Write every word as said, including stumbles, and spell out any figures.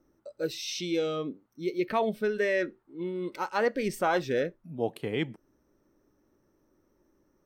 și uh, e, e ca un fel de... M- are peisaje. Ok.